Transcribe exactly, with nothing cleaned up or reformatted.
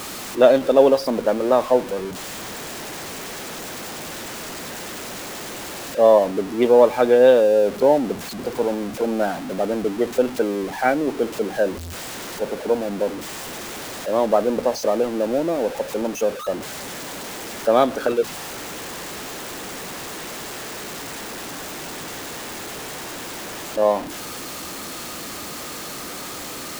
لا انت الاول اصلا بتعمل لها خلط. اه بتجيب اول حاجه ايه توم، بتفرم توم ناعم، وبعدين بتجيب فلفل حامي وفلفل حلو وتفرمهم برضه تمام، وبعدين بتعصر عليهم ليمونه وتحط لهم شويه خل تمام. تخلي اه